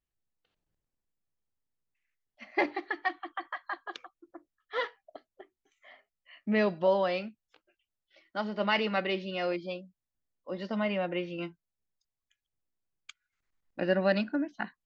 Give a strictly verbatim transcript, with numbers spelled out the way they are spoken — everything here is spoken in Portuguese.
Meu, bom, hein? Nossa, eu tomaria uma brejinha hoje, hein? Hoje eu tomaria uma brejinha. Mas eu não vou nem começar.